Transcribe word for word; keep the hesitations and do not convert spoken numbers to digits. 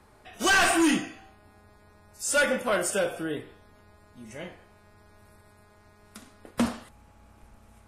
Lastly, second part of step three. You drink.